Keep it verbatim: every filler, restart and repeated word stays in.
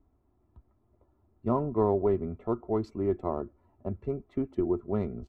Young girl waving turquoise leotard and pink tutu with wings.